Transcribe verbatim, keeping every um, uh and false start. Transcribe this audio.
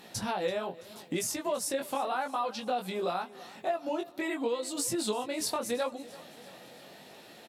Israel. E se você falar mal de Davi lá, é muito perigoso esses homens fazerem algum...